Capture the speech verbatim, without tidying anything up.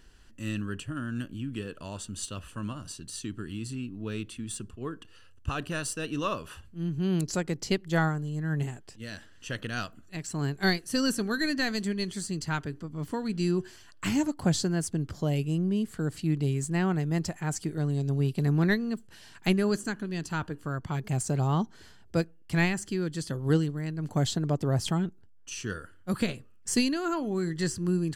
In return, you get awesome stuff from us. It's super easy way to support the podcast that you love. Mm-hmm. It's like a tip jar on the internet. Yeah, check it out. Excellent. All right, so listen, we're going to dive into an interesting topic, but before we do, I have a question that's been plaguing me for a few days now, and I meant to ask you earlier in the week, and I'm wondering if, I know it's not going to be a topic for our podcast at all, but can I ask you just a really random question about the restaurant? Sure. Okay. So you know how we're just moving